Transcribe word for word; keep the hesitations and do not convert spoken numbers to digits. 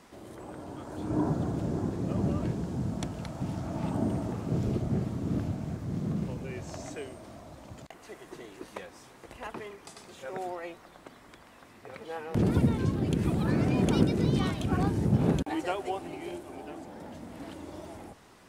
Story. No. We don't want you.